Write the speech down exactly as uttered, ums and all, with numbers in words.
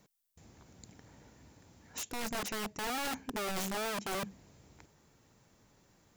что означает имя дождливый день